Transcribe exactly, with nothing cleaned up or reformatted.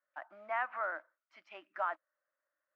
uh, never to take God